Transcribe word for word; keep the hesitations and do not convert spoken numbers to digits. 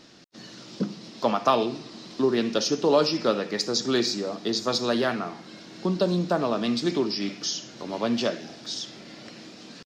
Com a tal, l'orientació teològica d'aquesta església és wesleyana, contenint tant elements litúrgics com evangèlics.